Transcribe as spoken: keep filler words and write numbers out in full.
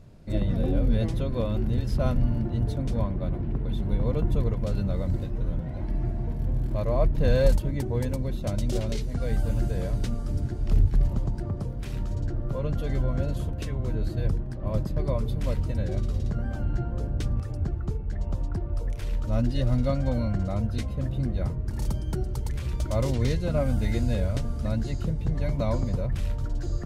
아니라요. 왼쪽은 일산 인천공항 가는 곳이고요. 오른쪽으로 빠져나가면 된답니다. 바로 앞에 저기 보이는 곳이 아닌가 하는 생각이 드는데요. 오른쪽에 보면 숲이 우거졌어요. 아, 차가 엄청 막히네요. 난지 한강공원 난지 캠핑장 바로 우회전하면 되겠네요. 난지 캠핑장 나옵니다.